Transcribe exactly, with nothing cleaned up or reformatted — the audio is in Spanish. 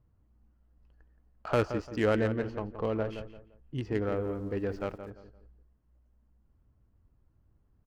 Asistió al Emerson College y se graduó en Bellas Artes.